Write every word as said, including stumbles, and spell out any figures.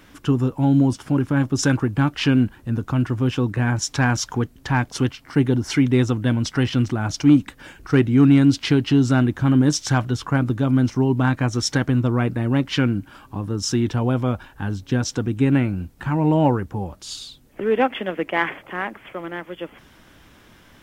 to the almost forty-five percent reduction in the controversial gas tax, which triggered three days of demonstrations last week. Trade unions, churches and economists have described the government's rollback as a step in the right direction. Others see it, however, as just a beginning. Carol Orr reports. The reduction of the gas tax from an average of